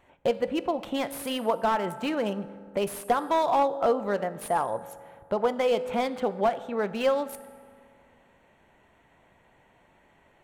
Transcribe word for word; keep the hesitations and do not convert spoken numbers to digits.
If the people can't see what God is doing, they stumble all over themselves. But when they attend to what he reveals,